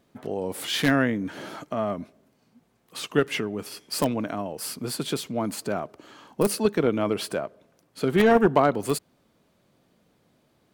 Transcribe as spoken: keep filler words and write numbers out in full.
of sharing um, Scripture with someone else. This is just one step. Let's look at another step. So if you have your Bibles, let's